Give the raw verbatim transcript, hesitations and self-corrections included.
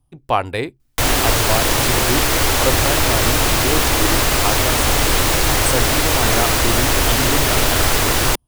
പാണ്ഡെ അഥവാ ചിന്തു പ്രധാനമായും ഭോജ്പുരി ഭാഷാ സജീവമായ ഒരു ഇന്ത്യൻ നടനാണ്.